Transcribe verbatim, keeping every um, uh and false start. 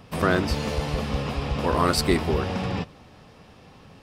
friends, or on a skateboard.